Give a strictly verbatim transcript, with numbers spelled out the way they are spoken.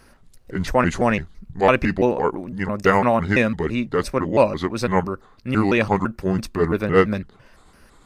in twenty twenty. A lot of people are, you know, down on him, but he, that's what it was. It was a number nearly one hundred points better than Edmond.